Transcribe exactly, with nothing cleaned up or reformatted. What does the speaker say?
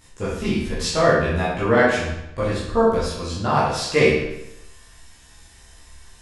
The thief had started in that direction, but his purpose was not escape.